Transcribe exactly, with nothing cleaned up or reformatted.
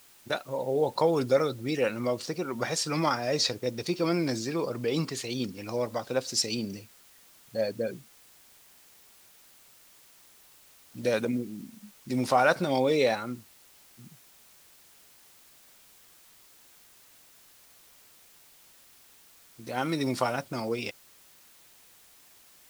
لأ، هو هو قوي لدرجة كبيرة، أنا لمّا بافتكر باحس إن هُم على الشركات، ده في كمان نزّلوا أربعين تسعين اللي هو أربعة آلاف تسعين ده، ده ده ده ده م دي مفاعلات نووية يا عم. يا عم دي مفاعلات نووية.